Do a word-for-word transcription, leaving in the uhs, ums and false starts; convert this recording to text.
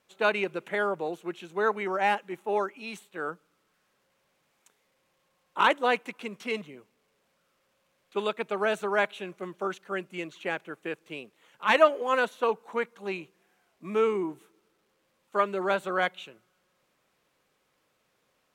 study of the parables, which is where we were at before Easter, I'd like to continue to look at the resurrection from First Corinthians chapter fifteen. I don't want to so quickly move from the resurrection.